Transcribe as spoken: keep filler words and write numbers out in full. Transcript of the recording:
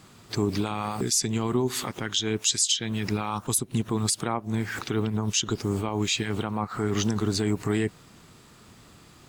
tu dla seniorów, a także przestrzenie dla osób niepełnosprawnych, które będą przygotowywały się w ramach różnego rodzaju projektów.